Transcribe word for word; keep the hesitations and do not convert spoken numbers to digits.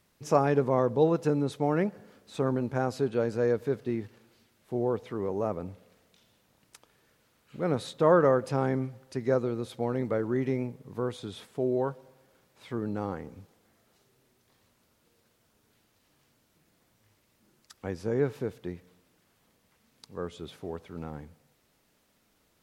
Inside of our bulletin this morning, sermon passage Isaiah fifty-four through eleven. I'm going to start our time together this morning by reading verses four through nine. Isaiah fifty, verses four through nine.